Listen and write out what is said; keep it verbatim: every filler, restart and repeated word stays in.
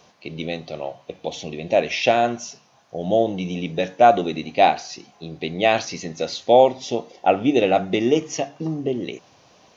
che diventano e possono diventare chance o mondi di libertà dove dedicarsi, impegnarsi senza sforzo al vivere la bellezza in bellezza.